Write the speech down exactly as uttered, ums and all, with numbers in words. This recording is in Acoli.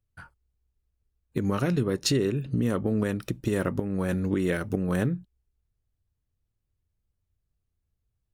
I mwaka alip acel mia abongwen ki pyera bongwen wiya abongwen